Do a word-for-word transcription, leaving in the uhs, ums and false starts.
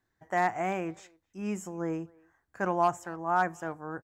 At that age, easily could have lost their lives over